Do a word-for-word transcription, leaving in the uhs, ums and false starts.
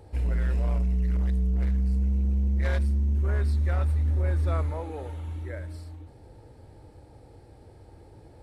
Twitter, well, you know, it's Twiz. Yes, Twiz, Galaxy Twiz uh, Mobile, yes.